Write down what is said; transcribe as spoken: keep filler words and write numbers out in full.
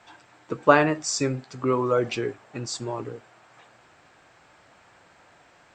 The planets seemed to grow larger and smaller.